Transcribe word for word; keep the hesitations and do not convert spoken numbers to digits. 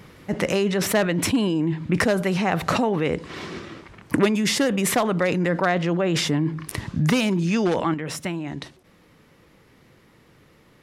at the age of seventeen because they have COVID, when you should be celebrating their graduation, then you will understand.